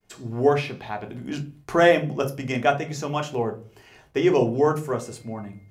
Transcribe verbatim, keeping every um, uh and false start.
worship habit. Just pray and let's begin. God, thank you so much, Lord, that you have a word for us this morning.